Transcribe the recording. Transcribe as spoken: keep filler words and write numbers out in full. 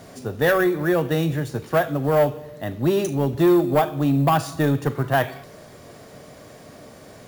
The very real dangers that threaten the world, and we will do what we must do to protect